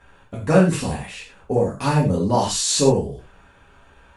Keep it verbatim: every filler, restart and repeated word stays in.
a gun flash, or I'm a lost soul.